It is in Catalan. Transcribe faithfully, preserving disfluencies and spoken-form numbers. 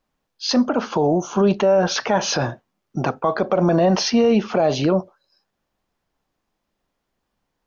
Sempre fou fruita escassa, de poca permanència i fràgil.